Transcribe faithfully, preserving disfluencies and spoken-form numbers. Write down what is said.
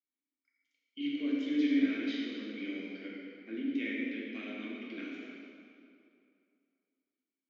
Il quartier generale si trova a New York, all'interno del Paramount Plaza.